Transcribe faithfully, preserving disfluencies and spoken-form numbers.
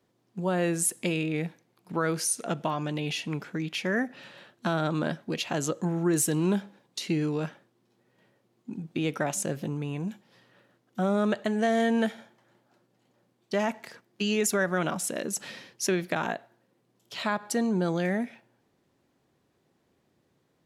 was a gross abomination creature, um, which has risen to be aggressive and mean. Um, and then deck B is where everyone else is. So we've got Captain Miller,